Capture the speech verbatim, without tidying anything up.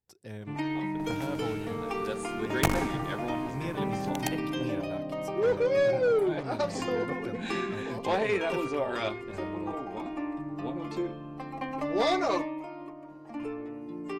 Eh, det här var ju that's the great thing. Everyone mer eller mindre direkt nedlagt. Absolutely. Well, hey, that was our uh, is that one oh one? one oh two? one oh